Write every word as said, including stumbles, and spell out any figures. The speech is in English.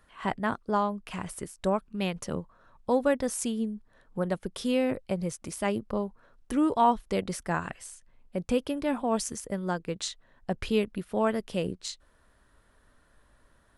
had not long cast his dark mantle over the scene when the fakir and his disciple threw off their disguise, and taking their horses and luggage, appeared before the cage.